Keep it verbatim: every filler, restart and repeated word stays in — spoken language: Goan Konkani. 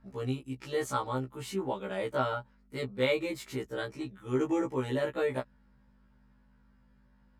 कंपनी इतलें सामान कशी वगडायता तें बॅगेज क्षेत्रांतली गडबड पळयल्यार कळटा.